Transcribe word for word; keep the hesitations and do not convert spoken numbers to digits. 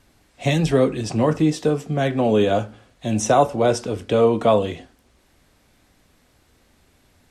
Hansrote is northeast of Magnolia and southwest of Doe Gully.